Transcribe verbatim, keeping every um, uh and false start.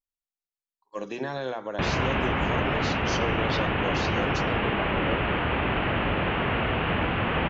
Coordina l'elaboració d'informes sobre les actuacions del Departament.